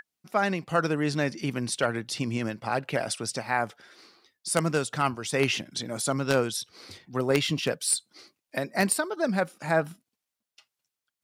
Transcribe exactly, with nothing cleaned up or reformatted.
Finding part of the reason I even started Team Human podcast was to have some of those conversations, you know, some of those relationships, and and some of them have have